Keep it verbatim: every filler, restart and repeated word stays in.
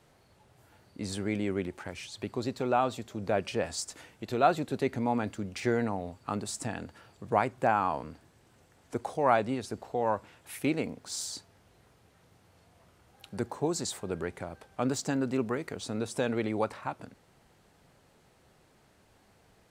is really, really precious because it allows you to digest. It allows you to take a moment to journal, understand, write down the core ideas, the core feelings, the causes for the breakup, understand the deal breakers, understand really what happened.